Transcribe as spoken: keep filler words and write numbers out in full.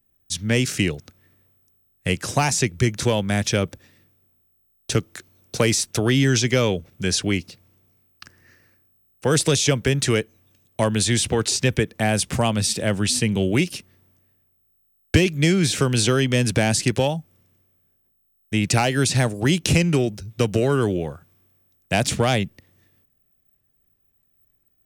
Mayfield. A classic Big twelve matchup took place three years ago this week. First, let's jump into it. Our Mizzou Sports Snippet, as promised every single week. Big news for Missouri men's basketball. The Tigers have rekindled the border war. That's right.